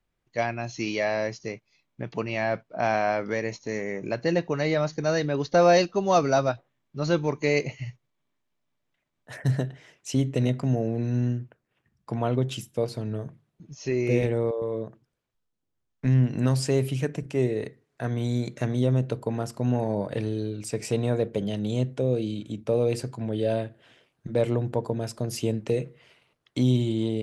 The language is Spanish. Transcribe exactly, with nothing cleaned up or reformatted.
Canas y ya este me ponía a ver este la tele con ella más que nada y me gustaba él cómo hablaba. No sé por qué. Sí, tenía como un, como algo chistoso, ¿no? Sí, Pero, mm, no sé, fíjate que a mí, a mí ya me tocó más como el sexenio de Peña Nieto y, y todo eso, como ya verlo un poco más consciente.